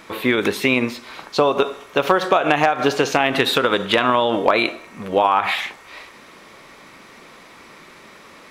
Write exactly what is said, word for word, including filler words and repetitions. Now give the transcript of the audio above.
A few of the scenes. So the, the first button I have just assigned to sort of a general white wash.